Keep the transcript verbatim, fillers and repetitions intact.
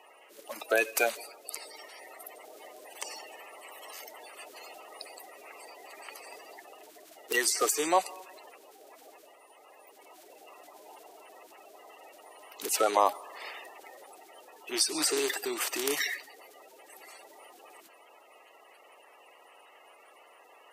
und weiter. Jetzt, was immer. Jetzt wollen wir uns ausrichten auf dich.